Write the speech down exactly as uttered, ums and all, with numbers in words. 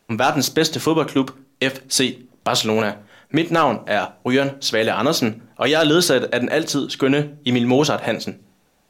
om verdens bedste fodboldklub, F C Barcelona. Mit navn er Ryan Svale Andersen, og jeg er ledsaget af den altid skønne Emil Mozart Hansen.